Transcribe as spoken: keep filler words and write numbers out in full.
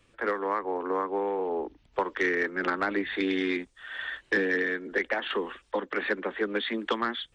Pero lo hago, lo hago porque en el análisis eh, de casos por presentación de síntomas